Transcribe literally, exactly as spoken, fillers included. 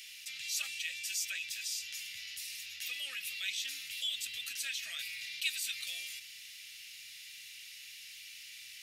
Subject to status. For more information or to book a test drive, give us a call